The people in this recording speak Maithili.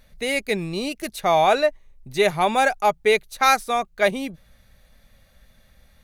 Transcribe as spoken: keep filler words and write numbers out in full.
एतेक नीक छल जे हमर अपेक्षा सँ कहीं